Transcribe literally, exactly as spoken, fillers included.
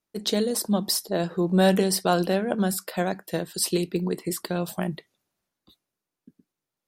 A jealous mobster who murders Valderrama's character for sleeping with his girlfriend.